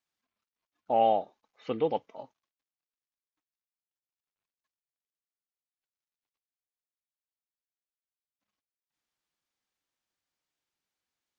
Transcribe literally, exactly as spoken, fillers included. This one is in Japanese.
ああ、それどうだった？